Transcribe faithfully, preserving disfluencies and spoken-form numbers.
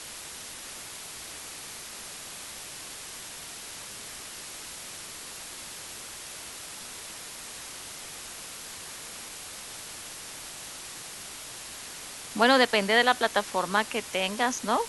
Bueno, depende de la plataforma que tengas, ¿no?